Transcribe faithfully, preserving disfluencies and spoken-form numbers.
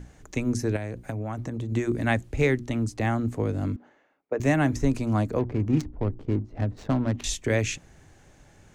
things that I, I want them to do, and I've pared things down for them. But then I'm thinking like, okay, these poor kids have so much stress.